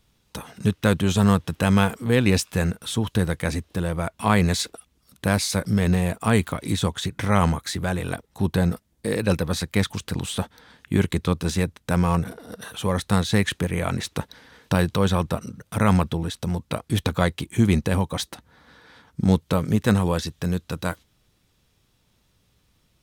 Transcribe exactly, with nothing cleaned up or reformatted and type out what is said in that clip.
Nyt täytyy sanoa, että tämä veljesten suhteita käsittelevä aines tässä menee aika isoksi draamaksi välillä, kuten edeltävässä keskustelussa Jyrki totesi, että tämä on suorastaan shakespearianista tai toisaalta raamatullista, mutta yhtä kaikki hyvin tehokasta. Mutta miten haluaisitte nyt tätä